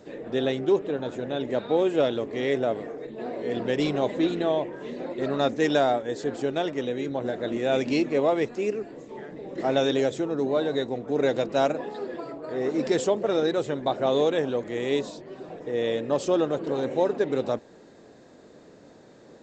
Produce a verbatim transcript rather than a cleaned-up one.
de la industria nacional que apoya lo que es la, el merino fino en una tela excepcional que le vimos la calidad aquí, que va a vestir a la delegación uruguaya que concurre a Qatar eh, y que son verdaderos embajadores de lo que es eh, no solo nuestro deporte, pero también